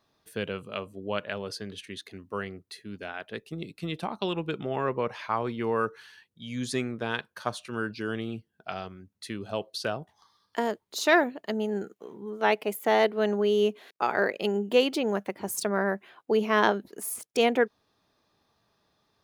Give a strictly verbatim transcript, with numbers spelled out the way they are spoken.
fit of of what Ellis Industries can bring to that. Uh, Can you can you talk a little bit more about how you're using that customer journey um, to help sell? Uh, sure. I mean, like I said, when we are engaging with the customer, we have standard